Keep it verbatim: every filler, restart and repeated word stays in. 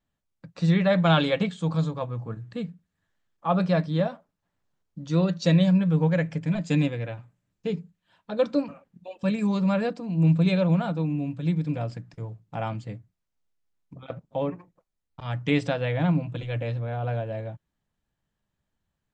खिचड़ी type बना लिया, ठीक, सूखा सूखा बिल्कुल, ठीक। अब क्या किया, जो चने हमने भिगो के रखे थे ना, चने वगैरह, ठीक। अगर तुम मूंगफली हो तुम्हारे साथ, तो मूंगफली अगर हो ना, तो मूंगफली भी तुम डाल सकते हो आराम से, मतलब। और हाँ, टेस्ट आ जाएगा ना, मूंगफली का टेस्ट वगैरह अलग आ जाएगा।